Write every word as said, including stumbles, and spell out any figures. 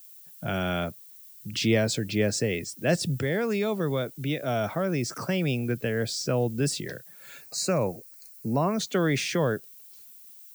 uh, G S or G S As. That's barely over what B uh, Harley's claiming that they're sold this year. So, long story short,